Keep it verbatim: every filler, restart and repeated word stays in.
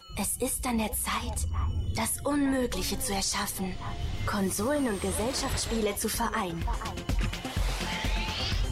Es ist an der Zeit, das Unmögliche zu erschaffen, Konsolen und Gesellschaftsspiele zu vereinen.